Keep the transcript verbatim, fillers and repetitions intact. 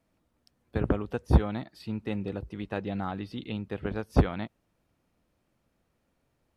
Per valutazione si intende l'attività di analisi e interpretazione